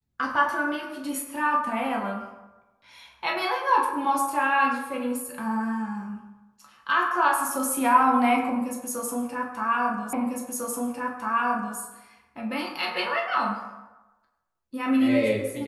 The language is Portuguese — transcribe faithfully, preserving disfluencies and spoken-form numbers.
A patroa meio que destrata ela. É bem legal, tipo, mostrar a diferença, a, a classe social, né, como que as pessoas são tratadas, como que as pessoas são tratadas. É bem, é bem legal. E a menina, tipo É, assim,